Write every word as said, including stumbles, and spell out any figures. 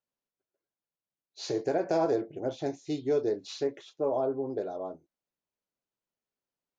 Se trata del primer sencillo del sexto álbum de la banda.